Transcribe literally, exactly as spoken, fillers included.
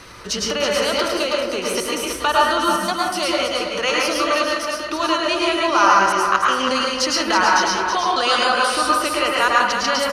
De trezentos e oitenta e seis para duzentos e oitenta e três, o número de escrituras irregulares ainda em atividade, como lembra o subsecretário de Gestão